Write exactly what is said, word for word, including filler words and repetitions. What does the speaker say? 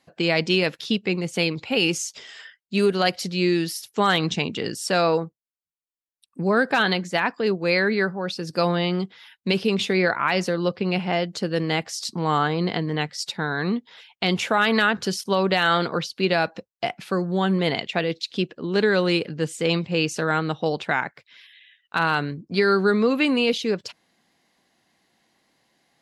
the idea of keeping the same pace, you would like to use flying changes. So work on exactly where your horse is going, making sure your eyes are looking ahead to the next line and the next turn, and try not to slow down or speed up for one minute. Try to keep literally the same pace around the whole track. Um, you're removing the issue of time